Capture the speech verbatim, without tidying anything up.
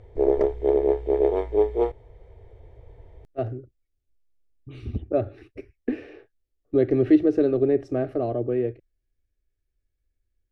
فاهمك. فاهمك. لكن ما فيش مثلًا أغنية تسمعيها في العربية كده؟